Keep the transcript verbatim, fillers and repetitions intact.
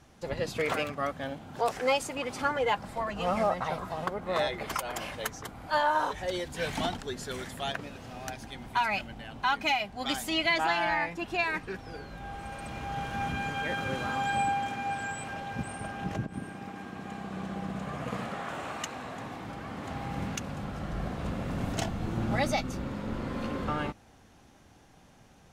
Of a history of being broken. Well, nice of you to tell me that before we get oh, here, Mitchell. I thought it would work. Yeah, I got Simon Jason. Oh. Hey, it's a monthly, so it's five minutes, and I'll ask him if he's All right. coming down. Okay, we'll Bye. see you guys Bye. later. Take care. I hear it really well. Where is it? Fine.